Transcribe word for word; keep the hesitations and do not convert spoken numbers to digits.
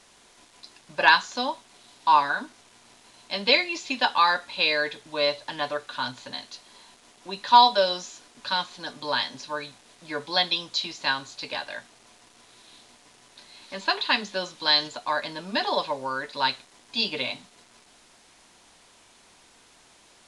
brazo, arm, and there you see the R paired with another consonant. We call those consonant blends, where you're blending two sounds together. And sometimes those blends are in the middle of a word, like tigre.